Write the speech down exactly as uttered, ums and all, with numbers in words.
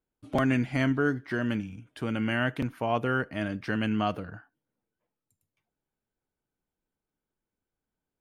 Born in Hamburg, Germany, to an American father and a German mother.